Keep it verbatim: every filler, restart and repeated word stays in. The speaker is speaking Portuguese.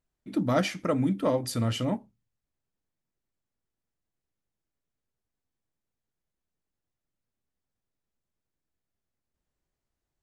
Muito baixo para muito alto, você não acha, não?